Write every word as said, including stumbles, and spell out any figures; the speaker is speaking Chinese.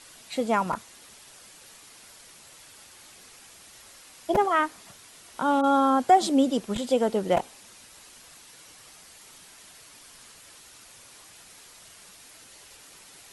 是这样吗？真的吗？呃，但是谜底不是这个，对不对？